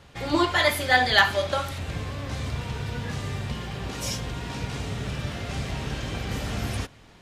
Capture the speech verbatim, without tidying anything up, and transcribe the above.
Muy parecido al de la foto.